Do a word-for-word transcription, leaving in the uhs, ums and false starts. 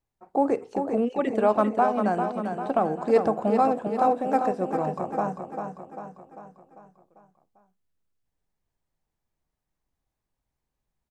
고기, 이렇게 곡물이 들어간 빵이 나는 더 좋더라고. 그게 더 건강에 좋다고 생각해서 그런가 봐.